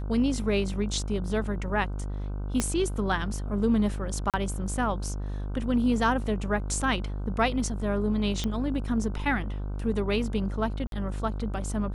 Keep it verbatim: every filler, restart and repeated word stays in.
When these rays reach the observer direct, he sees the lamps, or luminiferous bodies themselves, but when he is out of their direct sight, the brightness of their illumination only becomes apparent through the rays being collected and reflected by some